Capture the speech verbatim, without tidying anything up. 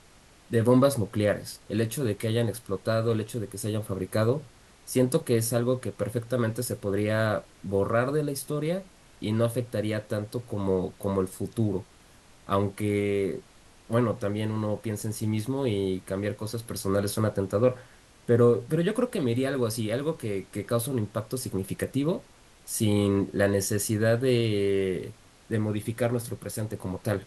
de bombas nucleares. El hecho de que hayan explotado, el hecho de que se hayan fabricado, siento que es algo que perfectamente se podría borrar de la historia y no afectaría tanto como, como el futuro. Aunque, bueno, también uno piensa en sí mismo y cambiar cosas personales suena tentador. Pero, pero yo creo que me iría algo así, algo que, que causa un impacto significativo sin la necesidad de, de modificar nuestro presente como tal.